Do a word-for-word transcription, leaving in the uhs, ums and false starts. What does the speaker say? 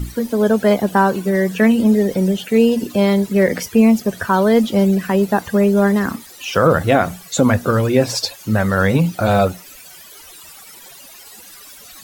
Just a little bit about your journey into the industry and your experience with college and how you got to where you are now. Sure, yeah. So my earliest memory of